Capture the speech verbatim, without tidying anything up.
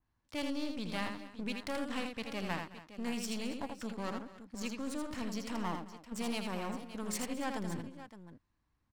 टेलनि बिदा विट्ठल भाई पेटेला नैजिनै अक्ट'बर जिगुजौ थामजिथाम आव जेनेभायाव रुंसारि जादोंमोन।